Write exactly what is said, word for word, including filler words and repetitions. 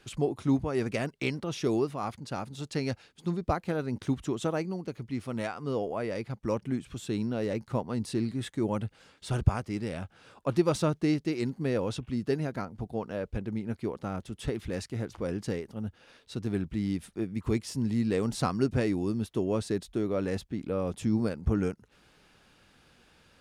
på små klubber, og jeg vil gerne ændre showet fra aften til aften, så tænker jeg, hvis nu vi bare kalder det en klubtur, så er der ikke nogen, der kan blive fornærmet over, at jeg ikke har blåt lys på scenen, og jeg ikke kommer i en silkeskjorte. Så er det bare det, det er. Og det var så det, det endte med også at blive den her gang, på grund af pandemien har gjort, der er total flaskehals på alle teatrene. Så det vil blive, vi kunne ikke sådan lige lave en samlet periode med store sætstykker og lastbiler og tyve mand på løn.